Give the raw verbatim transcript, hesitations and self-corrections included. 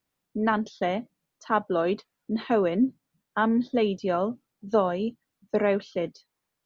Nantlle, tabloid, nhywyn, amhleidiol, ddoe, ddrewllyd.